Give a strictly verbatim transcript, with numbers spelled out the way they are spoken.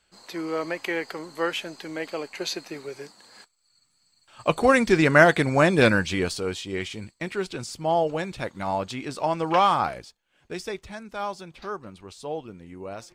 to uh, make a conversion to make electricity with it. According to the American Wind Energy Association, interest in small wind technology is on the rise. They say ten thousand turbines were sold in the U S